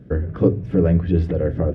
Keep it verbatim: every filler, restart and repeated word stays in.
for, for languages that are farther